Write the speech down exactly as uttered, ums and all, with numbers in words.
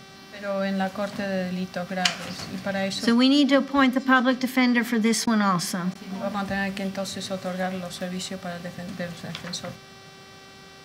Pero en la Corte de Delitos Graves. Y para eso, so we need to appoint the public defender for this one also. Vamos a tener que entonces otorgar los servicios para el defensor.